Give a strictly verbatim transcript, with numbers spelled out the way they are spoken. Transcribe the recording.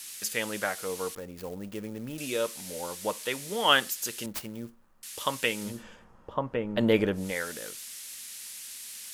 his family back over, but he's only giving the media more of what they want to continue pumping, pumping a negative narrative.